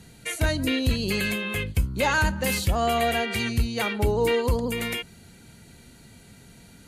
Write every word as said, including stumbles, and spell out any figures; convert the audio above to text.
Sai mim e até chora de amor.